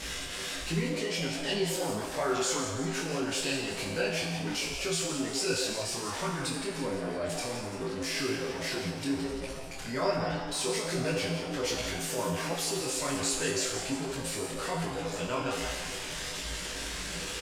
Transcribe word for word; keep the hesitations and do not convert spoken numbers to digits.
Communication of any form requires a sort of mutual understanding of convention, which just wouldn't exist unless there were hundreds of people in your life telling you what you should or shouldn't do. Beyond that, social convention, the pressure to conform, helps us to find a space where people can feel comfortable and not have